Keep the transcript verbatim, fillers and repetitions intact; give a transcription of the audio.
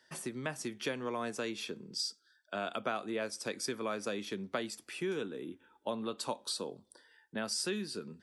massive, massive generalizations uh, about the Aztec civilization based purely on Latoxel. Now, Susan